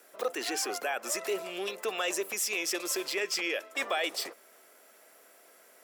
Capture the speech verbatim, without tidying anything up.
proteger seus dados e ter muito mais eficiência no seu dia a dia. E Byte.